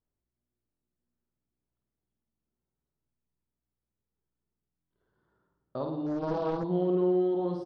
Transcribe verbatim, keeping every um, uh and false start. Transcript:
الله نور